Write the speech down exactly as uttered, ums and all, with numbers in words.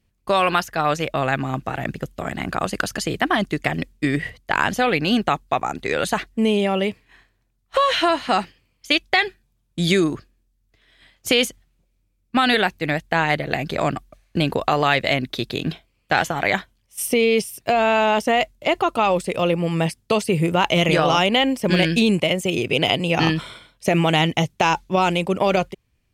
kolmas kausi olemaan parempi kuin toinen kausi, koska siitä mä en tykännyt yhtään. Se oli niin tappavan tylsä. Niin oli. Ha, ha, ha. Sitten You. Siis mä oon yllättynyt, että tää edelleenkin on niin kuin alive and kicking, tää sarja. Siis äh, se eka kausi oli mun mielestä tosi hyvä, erilainen, semmoinen mm. intensiivinen ja mm. semmoinen, että vaan niin kuin odotti